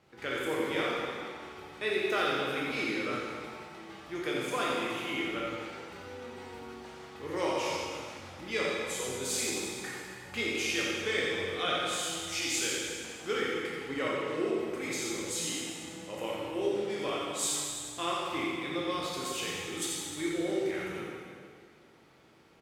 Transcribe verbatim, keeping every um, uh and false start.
California. Any time of the year, you can find it here. Russian, Yeats of the Silk, King Champagne Ice, she said. Greek, we are all prisoners here of our own device. Our king in the master's chambers, we all gather.